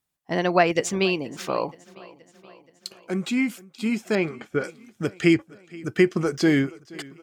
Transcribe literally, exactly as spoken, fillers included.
and in a way that's meaningful. And do you do you think that the people the people that do